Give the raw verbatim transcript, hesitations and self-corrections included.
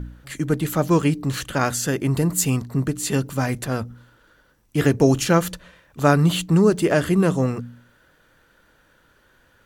über die Favoritenstraße in den zehnten Bezirk weiter. Ihre Botschaft war nicht nur die Erinnerung